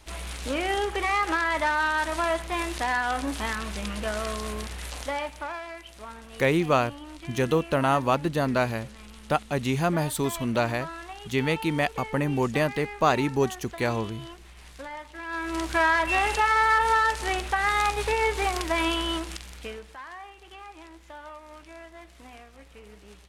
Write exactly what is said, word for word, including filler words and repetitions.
You could have my daughter worth ten thousand pounds in gold. The first one. ਕਈ ਵਾਰ ਜਦੋਂ ਤਣਾਅ ਵੱਧ ਜਾਂਦਾ ਹੈ ਤਾਂ ਅਜਿਹਾ ਮਹਿਸੂਸ ਹੁੰਦਾ ਹੈ ਜਿਵੇਂ ਕਿ ਮੈਂ ਆਪਣੇ ਮੋਢਿਆਂ 'ਤੇ ਭਾਰੀ ਬੋਝ ਚੁੱਕਿਆ ਹੋਵੇ।